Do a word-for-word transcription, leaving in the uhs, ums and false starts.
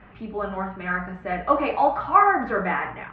people in North America said, okay, all carbs are bad now.